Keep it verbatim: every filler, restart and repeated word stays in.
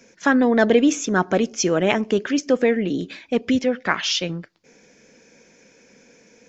Fanno una brevissima apparizione anche Christopher Lee e Peter Cushing.